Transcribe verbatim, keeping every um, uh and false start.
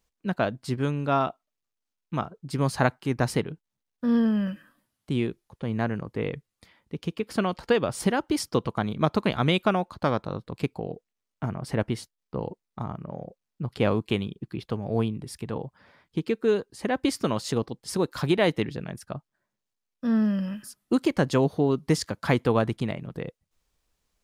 なんか自分がまあ自分をさらけ出せるっていうことになるので、で結局その例えばセラピストとかに、まあ、特にアメリカの方々だと結構あのセラピストあののケアを受けに行く人も多いんですけど、結局セラピストの仕事ってすごい限られてるじゃないですか。うん、受けた情報でしか回答ができないので、